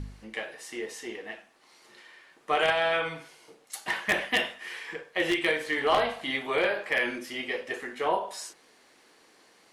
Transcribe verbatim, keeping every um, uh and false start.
and get the C S C in it. But um, as you go through life, you work and you get different jobs.